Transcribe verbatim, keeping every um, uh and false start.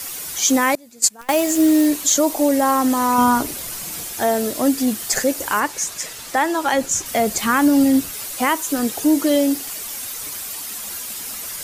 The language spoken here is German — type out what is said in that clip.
Schneide des Weisen, Schokolama ähm, und die Trickaxt. Dann noch als äh, Tarnungen Herzen und Kugeln.